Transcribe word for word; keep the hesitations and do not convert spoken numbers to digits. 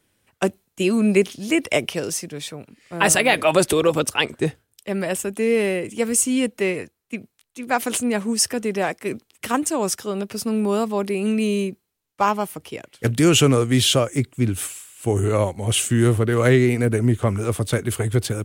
Og det er jo en lidt, lidt akavet situation. Ej, så kan jeg godt forstå, at du har fortrængt det. Jamen altså, det, jeg vil sige, at det, det, det er i hvert fald sådan, jeg husker det der grænseoverskridende på sådan nogle måder, hvor det egentlig bare var forkert. Jamen det er jo sådan noget, vi så ikke ville få høre om os fyre, for det var ikke en af dem, I kom ned og fortalte i frikvarteret.